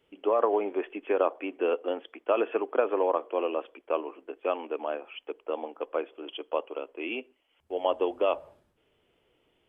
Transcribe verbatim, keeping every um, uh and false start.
doar o investiție rapidă în spitale. Se lucrează la ora actuală la Spitalul Județean, unde mai așteptăm încă paisprezece paturi A T I. Vom adăuga